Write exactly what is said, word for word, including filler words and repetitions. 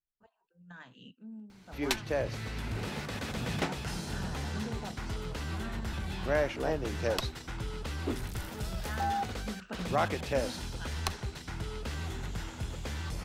ว่าอยู่ตรงไหน อืม แต่ว่า Fuse test. อ่า มันดูแบบว่า Crash landing test. ดูยาก ดูไป Rocket test.